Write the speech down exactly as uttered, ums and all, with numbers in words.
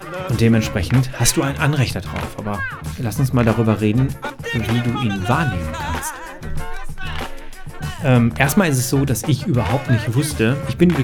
Und dementsprechend hast du ein Anrecht darauf. Aber lass uns mal darüber reden, wie du ihn wahrnehmen kannst. Ähm, erstmal ist es so, dass ich überhaupt nicht wusste, ich bin